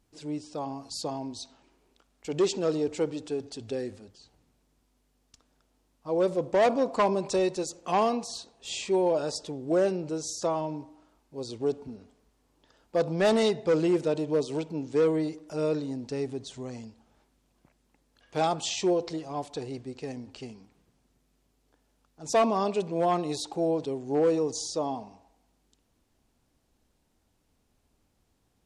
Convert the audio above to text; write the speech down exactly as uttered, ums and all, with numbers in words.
Three th- psalms traditionally attributed to David. However, Bible commentators aren't sure as to when this psalm was written, but many believe that it was written very early in David's reign, perhaps shortly after he became king. And Psalm one hundred one is called a royal psalm.